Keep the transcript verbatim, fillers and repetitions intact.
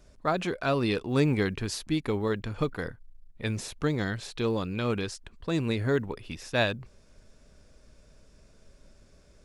Roger Elliott lingered to speak a word to Hooker, and Springer, still unnoticed, plainly heard what he said.